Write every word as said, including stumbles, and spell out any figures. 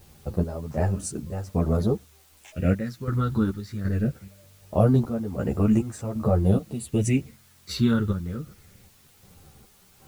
तपाईँलाई अब ड्यास ड्यासबोर्डमा जाउँ र ड्यासबोर्डमा गएपछि यहाँनिर अर्निङ गर्ने भनेको लिङ्क सर्ट गर्ने हो, त्यसपछि सेयर गर्ने हो।